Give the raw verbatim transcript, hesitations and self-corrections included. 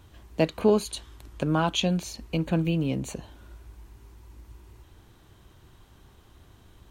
that caused the merchants inconvenience.